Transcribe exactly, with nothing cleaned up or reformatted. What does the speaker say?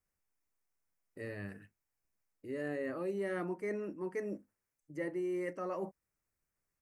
Ya, iya, ya. Oh iya, mungkin mungkin jadi tolak ukur